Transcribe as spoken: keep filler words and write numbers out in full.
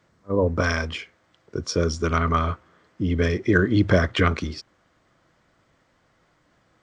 A little badge that says that I'm a eBay or E PAC junkie.